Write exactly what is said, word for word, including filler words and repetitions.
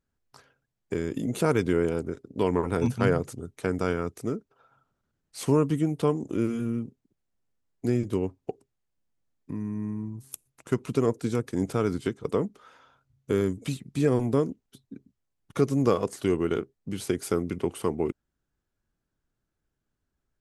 E, inkar ediyor yani normal Hı hay- hı. hayatını, kendi hayatını. Sonra bir gün tam e, neydi o? Hmm, köprüden atlayacakken intihar edecek adam. E, bir, bir yandan kadın da atlıyor böyle bir seksen bir doksan boyunda.